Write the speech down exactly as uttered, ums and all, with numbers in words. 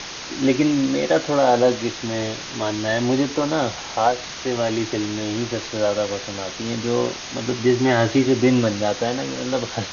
लेकिन मेरा थोड़ा अलग इसमें मानना है। मुझे तो ना हास्य वाली फ़िल्में ही सबसे ज़्यादा पसंद आती हैं, जो मतलब जिसमें हँसी से दिन बन जाता है ना, कि मतलब हँस